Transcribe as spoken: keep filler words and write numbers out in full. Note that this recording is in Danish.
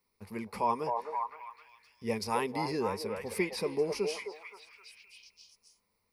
vil komme i hans egen lighed, altså en profet som Moses.